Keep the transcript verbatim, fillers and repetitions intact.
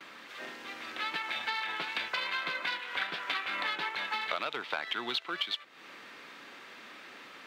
Another factor was purchase.